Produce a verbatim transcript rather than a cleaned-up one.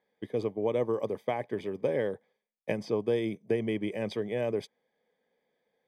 because of whatever other factors are there. And so they, they may be answering, yeah, there's